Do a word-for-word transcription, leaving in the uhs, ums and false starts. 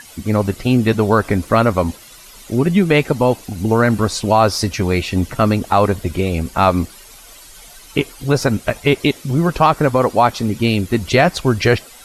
you know, the team did the work in front of him. What did you make about Laurent Brossoit's situation coming out of the game? Um, it, listen, it, it, we were talking about it watching the game. The Jets were just